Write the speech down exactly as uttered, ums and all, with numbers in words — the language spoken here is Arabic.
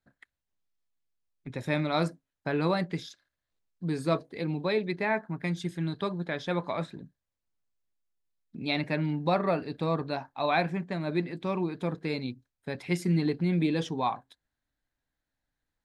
انت فاهم القصد؟ فاللي هو انت ش... بالظبط الموبايل بتاعك ما كانش في النطاق بتاع الشبكة اصلا، يعني كان من بره الاطار ده، او عارف انت ما بين اطار واطار تاني، فتحس ان الاتنين بيلاشوا بعض.